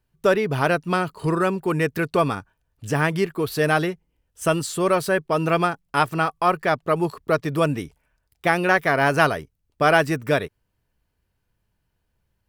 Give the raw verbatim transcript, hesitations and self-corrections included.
उत्तरी भारतमा खुर्रमको नेतृत्वमा जहाँगिरको सेनाले सन् सोह्र सय पन्ध्रमा आफ्ना अर्का प्रमुख प्रतिद्वन्द्वी, काङ्गडाका राजालाई पराजित गरे।